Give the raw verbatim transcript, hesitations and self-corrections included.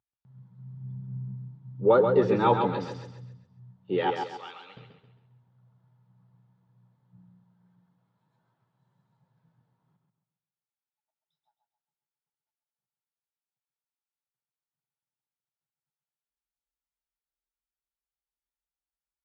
What is an alchemist? He asked.